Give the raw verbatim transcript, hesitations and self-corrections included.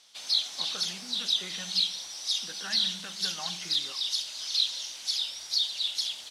After leaving the station, the train enters the launch area.